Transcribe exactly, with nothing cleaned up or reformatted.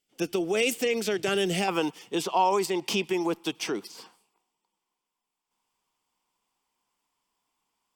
that the way things are done in heaven is always in keeping with the truth.